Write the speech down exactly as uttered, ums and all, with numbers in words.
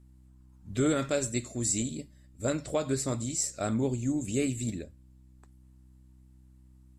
deux impasse des Crouzilles, vingt-trois, deux cent dix à Mourioux-Vieilleville